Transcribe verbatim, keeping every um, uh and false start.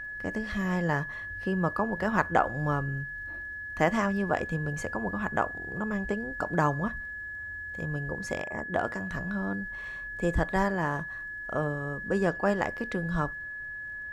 Cái thứ hai là khi mà có một cái hoạt động mà thể thao như vậy thì mình sẽ có một cái hoạt động nó mang tính cộng đồng á, thì mình cũng sẽ đỡ căng thẳng hơn. Thì thật ra là uh, bây giờ quay lại cái trường hợp